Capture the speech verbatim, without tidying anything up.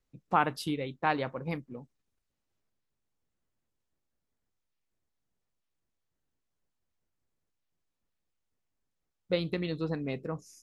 Farcire Italia, por ejemplo. Veinte minutos en metro.